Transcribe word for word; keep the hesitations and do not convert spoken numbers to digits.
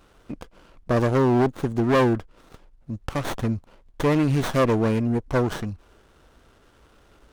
by the whole width of the road, and passed him, turning his head away in repulsion.